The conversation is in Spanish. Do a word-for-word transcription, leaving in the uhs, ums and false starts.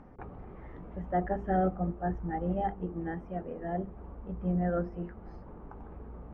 Está casado con Paz María Ignacia Vidal y tiene dos hijos.